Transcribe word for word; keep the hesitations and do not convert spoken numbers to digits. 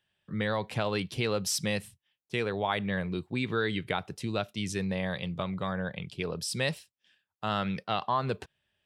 Merrill Kelly, Caleb Smith, Taylor Widener, and Luke Weaver. You've got the two lefties in there in Bumgarner and Caleb Smith. Um, uh, on the